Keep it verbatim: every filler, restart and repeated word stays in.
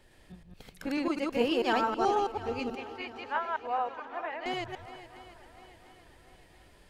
그리고 이제 개인이 아니고 여기 딜 지나가고 좀 하면은